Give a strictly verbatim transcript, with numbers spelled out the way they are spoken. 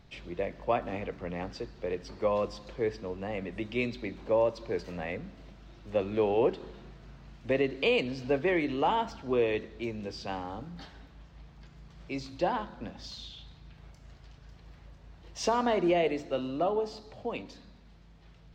We don't quite know how to pronounce it, but it's God's personal name. It begins with God's personal name, the Lord, but it ends, the very last word in the psalm is darkness. Psalm eighty-eight is the lowest point